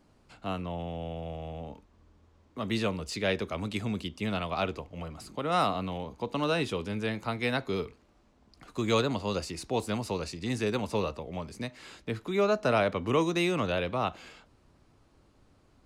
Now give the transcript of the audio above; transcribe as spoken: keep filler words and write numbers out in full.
あのーまあ、ビジョンの違いとか向き不向きっていうのがあると思います。これはあの事の大小全然関係なく、副業でもそうだし、スポーツでもそうだし、人生でもそうだと思うんですね。で、副業だったらやっぱブログで言うのであれば、